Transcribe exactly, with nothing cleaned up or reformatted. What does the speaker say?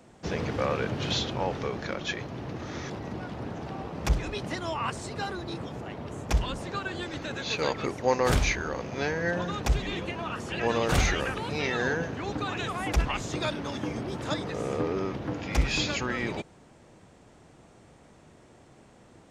think about it, just all Bokachi. So I'll put one archer on there, one archer on here. Uh, these three